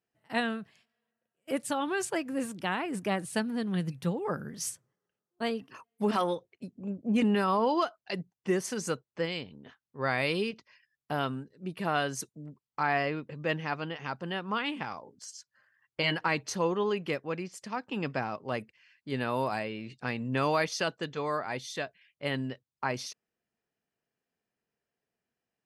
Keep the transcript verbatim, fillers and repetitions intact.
Um, it's almost like this guy's got something with doors. Like, well, you know, this is a thing, right? Um, because I've been having it happen at my house, and I totally get what he's talking about. Like, you know, I I know I shut the door. I shut and I. Sh-